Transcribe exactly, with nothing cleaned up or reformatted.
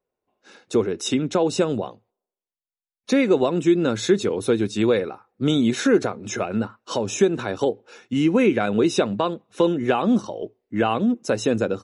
就是秦昭襄王。这个王君呢，十九岁就即位了，芈氏掌权呐、啊，号宣太后，以魏冉为相邦，封穰侯。穰在现在的